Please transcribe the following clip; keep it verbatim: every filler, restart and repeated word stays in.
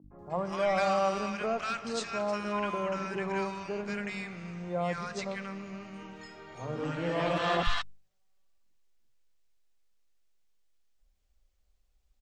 അവരെല്ലാവരും പ്രാർത്ഥിച്ചവരോട് അനുഗ്രഹവും കരുണയും യാചിക്കണം.